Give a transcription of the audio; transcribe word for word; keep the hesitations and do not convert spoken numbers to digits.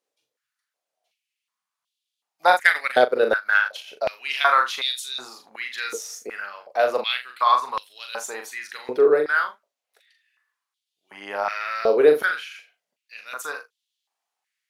That's kind of what happened in that match. Uh, we had our chances. We just, you know, as a microcosm of what S A F C is going through right now, we uh, we didn't finish, and that's it.